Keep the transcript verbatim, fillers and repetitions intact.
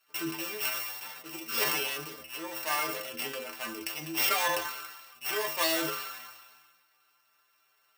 zero five at gmail dot com. Ciao. zero five